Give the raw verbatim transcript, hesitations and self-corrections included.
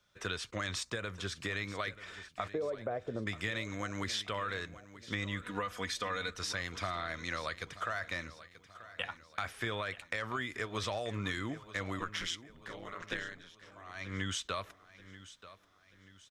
to this point instead of just getting like I feel like back in the beginning when we started, me and you roughly started at the same time, you know, like at the Kraken. Yeah, I feel like every it was all new and we were just going up there and just trying new stuff.